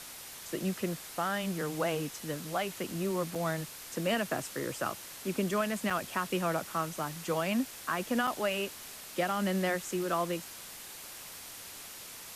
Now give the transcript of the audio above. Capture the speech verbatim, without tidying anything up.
so that you can find your way to the life that you were born to manifest for yourself. You can join us now at kathy heller dot com slash join. I cannot wait. Get on in there, see what all the